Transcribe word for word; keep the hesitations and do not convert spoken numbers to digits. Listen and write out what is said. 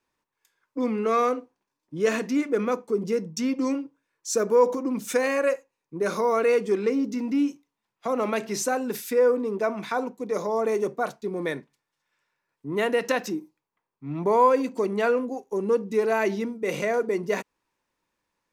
ɗum noon yahdiɓe makko jeddi ɗum sabo ko ɗum feere nde hoorejo leydi ndi hono Macky Sall fewni ngam halkude hoorejo parti mumen. Nyande tati Mboyi ko nyalngu o noddira yimɓe hewɓe jah